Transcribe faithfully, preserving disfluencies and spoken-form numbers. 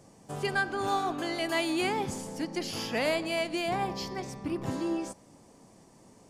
Все надломлено, есть утешение, вечность приблизь.